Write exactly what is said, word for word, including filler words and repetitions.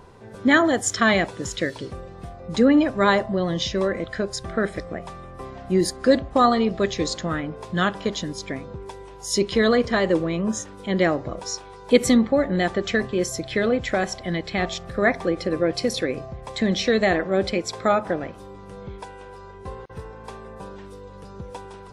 Now let's tie up this turkey. Doing it right will ensure it cooks perfectly. Use good quality butcher's twine, not kitchen string. Securely tie the wings and elbows. It's important that the turkey is securely trussed and attached correctly to the rotisserie to ensure that it rotates properly.